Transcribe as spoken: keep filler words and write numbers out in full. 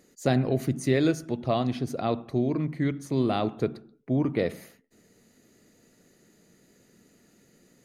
Sein offizielles botanisches Autorenkürzel lautet „Burgef“.